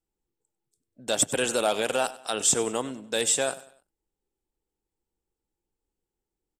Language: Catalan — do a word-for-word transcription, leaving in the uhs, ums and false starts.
Després de la guerra el seu nom deixa